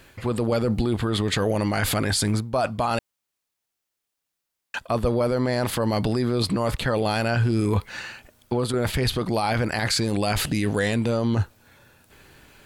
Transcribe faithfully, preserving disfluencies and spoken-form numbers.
with the weather bloopers, which are one of my funniest things. But Bonnie, uh, the weatherman from, I believe it was North Carolina, who was doing a Facebook Live and accidentally left the random